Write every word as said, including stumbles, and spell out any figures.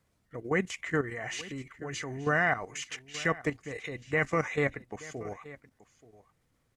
Lowen's curiosity was aroused, something that had never happened before.